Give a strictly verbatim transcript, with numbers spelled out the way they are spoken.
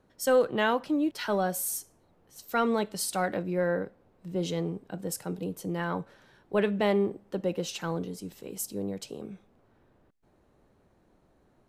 So now can you tell us from like the start of your vision of this company to now, what have been the biggest challenges you've faced, you and your team?